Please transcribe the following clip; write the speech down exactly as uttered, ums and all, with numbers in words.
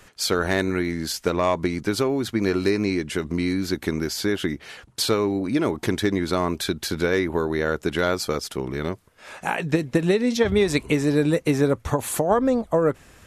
Sir Henry's, the Lobby. There's always been a lineage of music in this city. So, you know, it continues on to today where we are at the Jazz Festival, you know. Uh, the, the lineage of music, is it a, is it a performing or a